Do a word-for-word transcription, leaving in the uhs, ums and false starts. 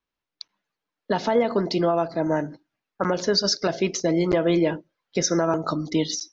La falla continuava cremant, amb els seus esclafits de llenya vella que sonaven com tirs.